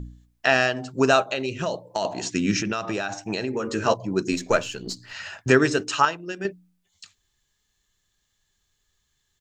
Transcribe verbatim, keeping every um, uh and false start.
and without any help. Obviously, you should not be asking anyone to help you with these questions. There is a time limit